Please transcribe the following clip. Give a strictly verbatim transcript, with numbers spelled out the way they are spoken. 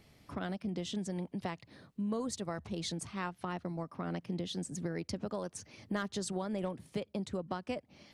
chronic conditions. And in fact, most of our patients have five or more chronic conditions. It's very typical. It's not just one. They don't fit into a bucket.